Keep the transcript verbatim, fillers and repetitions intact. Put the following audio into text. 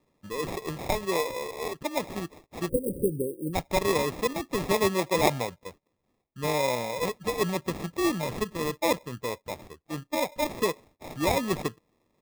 Salgo, como si, si estoy haciendo unas carreras de moto, yo vengo con la moto. No, el motociclismo es otro deporte en todos casos. En todos casos, si hay ese